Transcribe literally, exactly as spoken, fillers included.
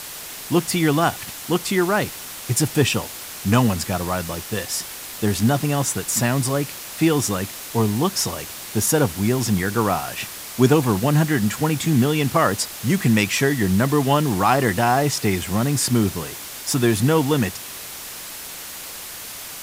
Look to your left. Look to your right. It's official. No one's got a ride like this. There's nothing else that sounds like, feels like, or looks like the set of wheels in your garage. With over one hundred twenty-two million parts, you can make sure your number one ride or die stays running smoothly. So there's no limit